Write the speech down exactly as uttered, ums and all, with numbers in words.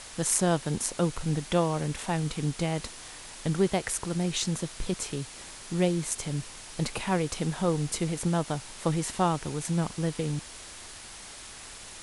The servants opened the door and found him dead, and with exclamations of pity raised him and carried him home to his mother, for his father was not living.